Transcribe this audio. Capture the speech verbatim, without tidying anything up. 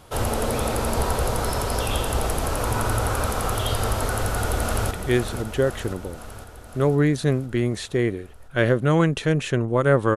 is objectionable. No reason being stated. I have no intention whatever